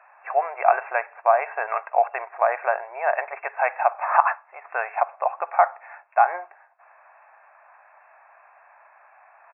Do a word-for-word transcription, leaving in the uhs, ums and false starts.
Firmen, die alle vielleicht zweifeln und auch dem Zweifler in mir endlich gezeigt habe, ha, siehst du, ich hab's doch gepackt, dann